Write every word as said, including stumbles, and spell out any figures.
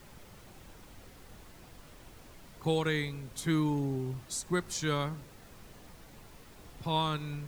According to Scripture, upon